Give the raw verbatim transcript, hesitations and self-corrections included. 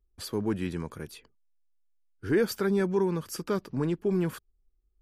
о свободе и демократии. Живя в стране оборванных цитат, мы не помним